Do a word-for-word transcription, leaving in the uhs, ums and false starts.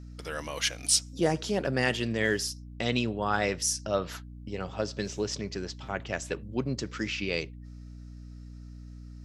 their emotions. Yeah, I can't imagine there's any wives of, you know, husbands listening to this podcast that wouldn't appreciate